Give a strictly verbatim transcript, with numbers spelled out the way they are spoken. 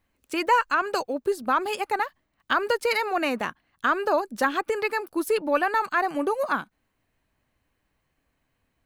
ᱪᱮᱫᱟᱜ ᱟᱢ ᱫᱚ ᱚᱯᱷᱤᱥ ᱵᱟᱢ ᱦᱮᱡ ᱟᱠᱟᱱᱟ ? ᱟᱢ ᱫᱚ ᱪᱮᱫ ᱮᱢ ᱢᱚᱱᱮᱭᱮᱫᱟ ᱟᱢ ᱫᱚ ᱡᱟᱦᱟᱸ ᱛᱤᱱ ᱨᱮᱜᱮᱢ ᱠᱩᱥᱤᱜ ᱵᱚᱞᱚᱱᱟᱢ ᱟᱨᱮᱢ ᱩᱰᱩᱠᱚᱜᱼᱟ ?